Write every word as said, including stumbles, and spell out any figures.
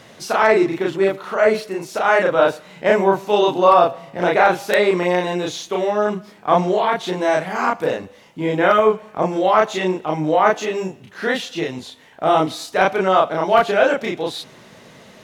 Society, because we have Christ inside of us and we're full of love. And I gotta say, man, in this storm, I'm watching that happen. You know, I'm watching, I'm watching Christians um, stepping up, and I'm watching other people